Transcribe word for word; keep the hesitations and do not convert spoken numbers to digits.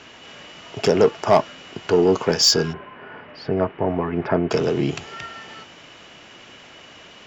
Gallop Park, Dover Crescent, Singapore Maritime Gallery.